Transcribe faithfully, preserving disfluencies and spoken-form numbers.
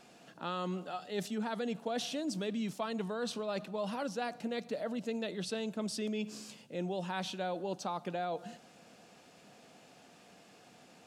Um, uh, if you have any questions, maybe you find a verse, we're like, well, how does that connect to everything that you're saying? Come see me, and we'll hash it out. We'll talk it out.